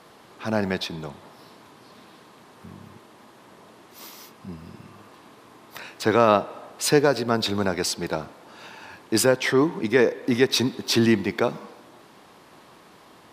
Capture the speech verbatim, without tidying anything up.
하나님의 진노. 제가 세 가지만 질문하겠습니다. Is that true? 이게, 이게 진, 진리입니까?